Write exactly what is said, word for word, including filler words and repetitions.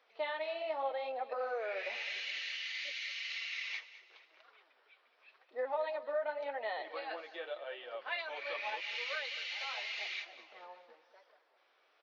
County, holding a bird. You're holding a bird on the internet. Anybody yes. want to get a, a uh, close-up look?